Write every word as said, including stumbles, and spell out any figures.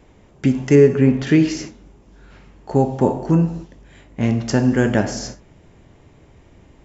Peter Gilchrist, Koh Poh Koon and Chandra Das.